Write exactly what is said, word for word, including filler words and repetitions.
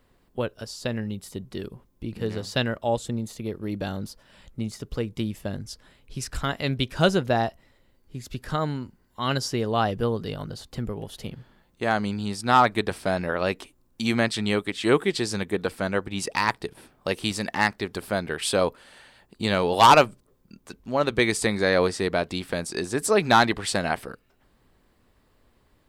what a center needs to do, because yeah. a center also needs to get rebounds, needs to play defense. He's con- and because of that, he's become honestly a liability on this Timberwolves team. Yeah, I mean, he's not a good defender. Like you mentioned, Jokic. Jokic isn't a good defender, but he's active. Like he's an active defender. So, you know, a lot of th- one of the biggest things I always say about defense is it's like ninety percent effort.